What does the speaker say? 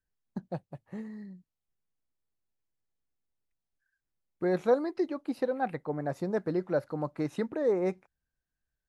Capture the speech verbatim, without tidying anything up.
Pues realmente yo quisiera una recomendación de películas, como que siempre he